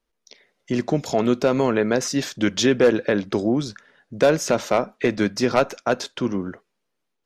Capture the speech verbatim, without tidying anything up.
Il comprend notamment les massifs de Djebel el Druz, d'Al Safa et de Dirat at Touloul.